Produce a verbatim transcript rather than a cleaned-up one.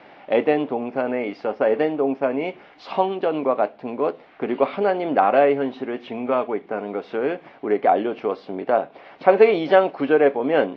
에덴 동산에 있어서 에덴 동산이 성전과 같은 것, 그리고 하나님 나라의 현실을 증거하고 있다는 것을 우리에게 알려주었습니다. 창세기 이 장 구 절에 보면